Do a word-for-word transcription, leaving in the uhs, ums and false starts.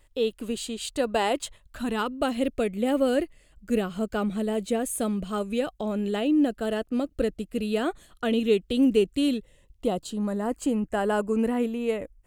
एक विशिष्ट बॅच खराब बाहेर पडल्यावर ग्राहक आम्हाला ज्या संभाव्य ऑनलाइन नकारात्मक प्रतिक्रिया आणि रेटिंग देतील त्याची मला चिंता लागून राहिलीये.